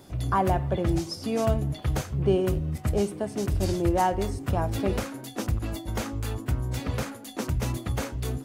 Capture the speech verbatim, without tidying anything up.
a la prevención de estas enfermedades que afectan